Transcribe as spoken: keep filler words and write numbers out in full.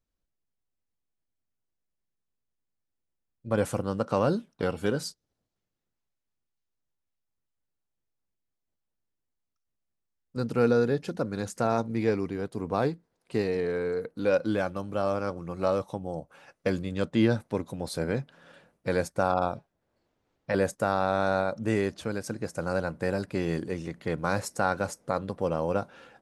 María Fernanda Cabal, ¿te refieres? Dentro de la derecha también está Miguel Uribe Turbay, que le, le han nombrado en algunos lados como el niño tía por cómo se ve. Él está, él está, de hecho, él es el que está en la delantera, el que, el que más está gastando por ahora